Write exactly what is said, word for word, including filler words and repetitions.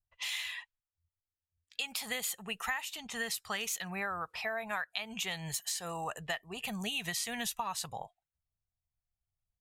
into this, we crashed into this place and we are repairing our engines so that we can leave as soon as possible.